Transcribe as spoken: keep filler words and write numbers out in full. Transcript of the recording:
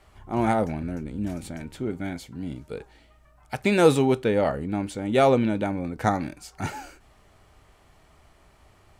I don't have one. They're, you know what I'm saying, too advanced for me. But I think those are what they are. You know what I'm saying? Y'all let me know down below in the comments.